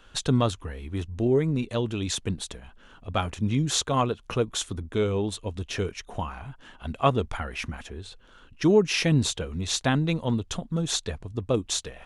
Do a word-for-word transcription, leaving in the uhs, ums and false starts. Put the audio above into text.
Mister Musgrave is boring the elderly spinster about new scarlet cloaks for the girls of the church choir and other parish matters. George Shenstone is standing on the topmost step of the boat stair.